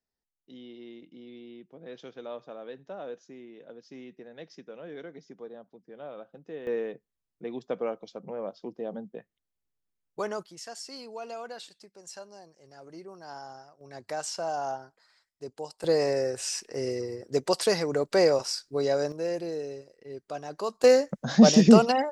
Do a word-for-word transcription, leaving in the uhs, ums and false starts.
y, y poner esos helados a la venta, a ver si, a ver si tienen éxito, ¿no? Yo creo que sí podrían funcionar. A la gente le gusta probar cosas nuevas últimamente. Bueno, quizás sí, igual ahora yo estoy pensando en, en abrir una, una casa de postres, eh, de postres europeos. Voy a vender eh, eh, panacote, Sí, panetone